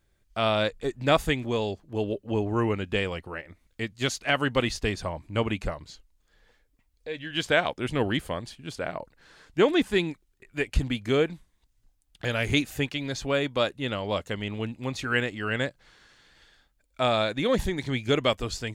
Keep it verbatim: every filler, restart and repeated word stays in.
uh, it, nothing will, will will ruin a day like rain. It just everybody stays home. Nobody comes. And you're just out. There's no refunds. You're just out. The only thing that can be good, and I hate thinking this way, but, you know, look, I mean, when once you're in it, you're in it. Uh, the only thing that can be good about those things